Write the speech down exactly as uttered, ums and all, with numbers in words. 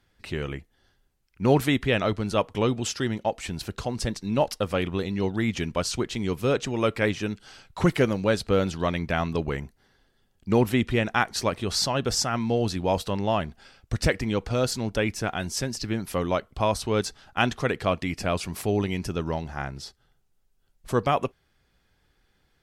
securely. NordVPN opens up global streaming options for content not available in your region by switching your virtual location quicker than Wes Burns running down the wing. NordVPN acts like your cyber Sam Morsey whilst online, protecting your personal data and sensitive info like passwords and credit card details from falling into the wrong hands. For about the